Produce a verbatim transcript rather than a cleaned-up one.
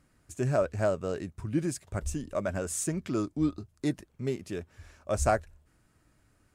Hvis det her havde været et politisk parti, og man havde singlet ud et medie og sagt,